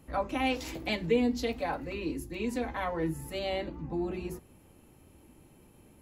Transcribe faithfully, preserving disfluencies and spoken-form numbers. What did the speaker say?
Okay, and then check out these. These are our Zen booties.